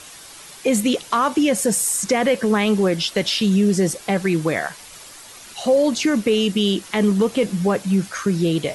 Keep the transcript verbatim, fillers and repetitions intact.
is the obvious aesthetic language that she uses everywhere. Hold your baby and look at what you've created.